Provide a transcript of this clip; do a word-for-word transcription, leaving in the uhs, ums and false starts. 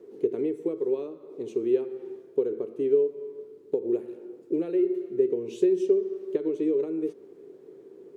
que también fue aprobada en su día por el Partido Popular. Una ley de consenso que ha conseguido grandes